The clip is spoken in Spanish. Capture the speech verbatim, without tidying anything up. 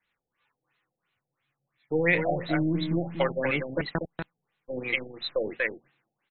Fue asimismo organista en Sauce.